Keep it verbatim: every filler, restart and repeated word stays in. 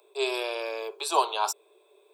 e bisogna